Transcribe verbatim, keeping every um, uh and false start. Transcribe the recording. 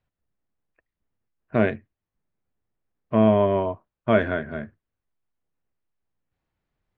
はい。ああ、はいはいはい。